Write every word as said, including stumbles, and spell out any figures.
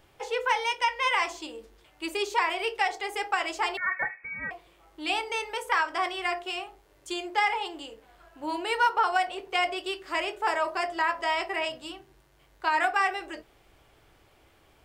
राशिफल ले कन्या राशि, किसी शारीरिक कष्ट से परेशानी, लेन देन में सावधानी रखें, चिंता रहेंगी। भूमि व भवन इत्यादि की खरीद फरोख्त लाभदायक रहेगी। कारोबार में वृद्धि।